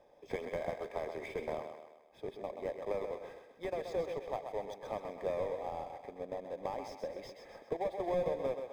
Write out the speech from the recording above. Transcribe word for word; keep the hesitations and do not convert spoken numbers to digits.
things that advertisers should know. So it's not yet global. You know, social platforms come and go. Uh, I can remember MySpace. But what's the word on the